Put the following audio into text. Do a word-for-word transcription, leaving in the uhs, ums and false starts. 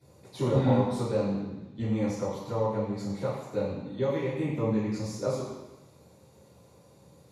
tror jag har också den gemenskapsdragande liksom kraften. Jag vet inte om det liksom, alltså